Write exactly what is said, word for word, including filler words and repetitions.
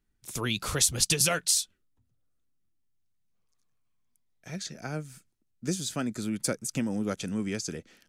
Three Christmas desserts. Actually, I've... This was funny because we t- this came out when we were watching the movie yesterday.